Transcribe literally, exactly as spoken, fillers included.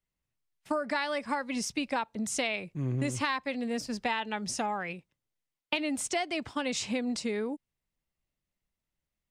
for a guy like Harvey to speak up and say, mm-hmm. this happened and this was bad and I'm sorry. And instead they punish him too.